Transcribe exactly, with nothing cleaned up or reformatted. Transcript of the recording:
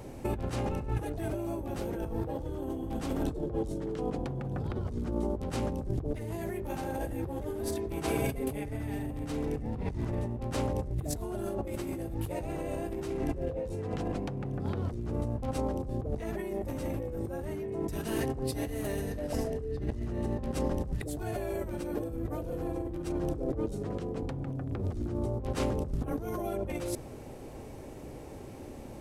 Everybody wants to be a cat. It's gonna be a cat. Everything I like to digest. It's where I roam. I roam